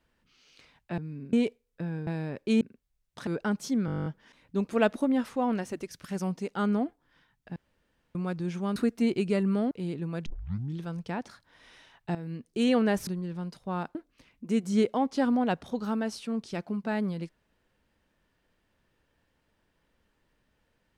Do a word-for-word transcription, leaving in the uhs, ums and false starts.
Euh, et, euh, et euh, intime. Donc pour la première fois, on a cette expo présentée un an, euh, le mois de juin souhaité également, et le mois de deux mille vingt-quatre. Euh, et on a ce deux mille vingt-trois dédié entièrement à la programmation qui accompagne les